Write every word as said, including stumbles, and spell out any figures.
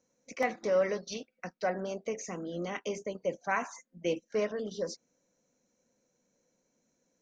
Critical Theology actualmente examina esta interfaz de fe religiosa.